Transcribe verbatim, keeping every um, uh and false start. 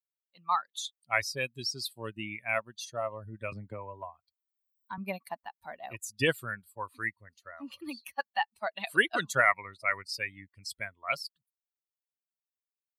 in March. I said this is for the average traveler who doesn't go a lot. I'm going to cut that part out. It's different for frequent travelers. I'm going to cut that part out. Frequent oh. travelers, I would say you can spend less.